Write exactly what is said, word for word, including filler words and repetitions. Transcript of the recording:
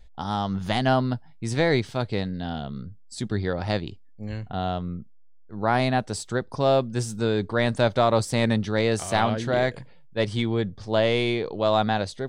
Um, Venom. He's very fucking um, superhero heavy. Yeah. Um, Ryan at the Strip Club. This is the Grand Theft Auto San Andreas soundtrack uh, yeah. that he would play while I'm at a strip